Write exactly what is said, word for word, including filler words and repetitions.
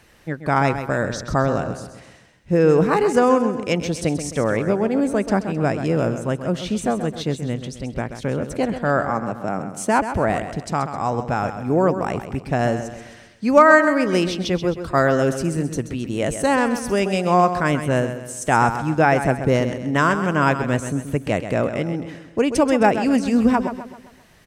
your guy first, Carlos, who had his own interesting story. But when he was like talking about you, I was like, oh, she sounds like she has an interesting backstory. Let's get her on the phone separate to talk all about your life, because you are in a relationship with Carlos. He's into B D S M, swinging, all kinds of stuff. You guys have been non-monogamous since the get-go. And what he told me about you is you have